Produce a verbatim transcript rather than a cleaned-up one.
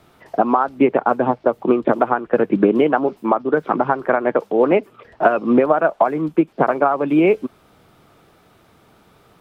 මාධ්‍යයට අදහස් දක්වමින් සඳහන් කර තිබෙන්නේ. නමුත් මధుර සඳහන් කරන්නට ඕනේ මෙවර ඔලිම්පික් තරඟාවලියේ